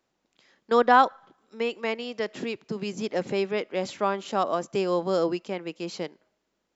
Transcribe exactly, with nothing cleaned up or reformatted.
no doubt make many the trip to visit a favourite restaurant shop or stay over a weekend vacation